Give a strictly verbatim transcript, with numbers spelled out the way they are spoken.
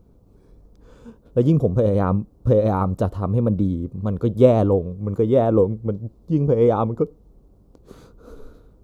แล้วยิ่งผมพยายามพยายามจะทำให้มันดีมันก็แย่ลงมันก็แย่ลงมันยิ่งพยายามมันก็